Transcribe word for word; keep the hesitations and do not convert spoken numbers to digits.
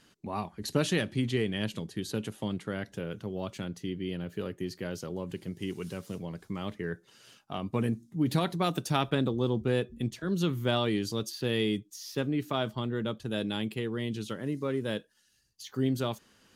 Wow, especially at P G A National too. Such a fun track to to watch on T V, and I feel like these guys that love to compete would definitely want to come out here. Um, but in, we talked about the top end a little bit in terms of values. Let's say seventy-five hundred up to that nine K range. Is there anybody that screams off